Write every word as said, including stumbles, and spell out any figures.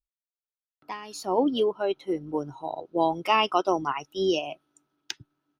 大嫂要去屯門河旺街嗰度買啲嘢